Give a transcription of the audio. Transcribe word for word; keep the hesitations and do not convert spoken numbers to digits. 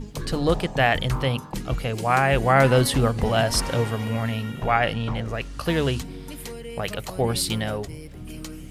to look at that and think, okay, why why are those who are blessed over mourning? Why, you know, like clearly, like of course, you know,